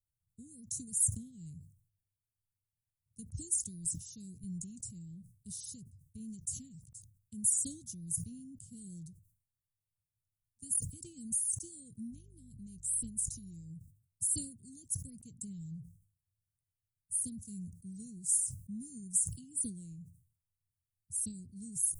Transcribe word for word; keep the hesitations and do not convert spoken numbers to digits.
or to a spy. The posters show in detail a ship being attacked and soldiers being killed. This idiom still may not make sense to you, so let's break it down. Something loose moves easily. So loose